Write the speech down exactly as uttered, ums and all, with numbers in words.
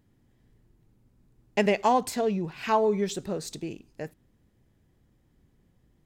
And they all tell you how you're supposed to be.